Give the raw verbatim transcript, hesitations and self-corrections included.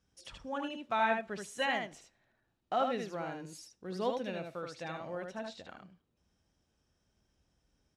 twenty-five percent of his runs resulted in a first down or a touchdown.